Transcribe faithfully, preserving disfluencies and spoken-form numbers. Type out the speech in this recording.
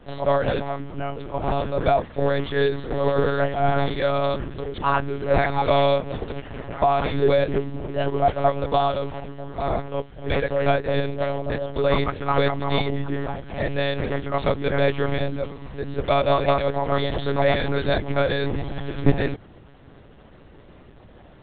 started, um, um, about four inches or uh, on the uh, body width on the bottom, uh, made a cut in this blade with these, and then took the measurement. It's about uh, three inches in the hand with that cut in.